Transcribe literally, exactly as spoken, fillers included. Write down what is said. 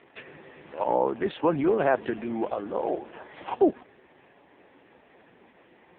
Oh, this one you'll have to do alone. Oh.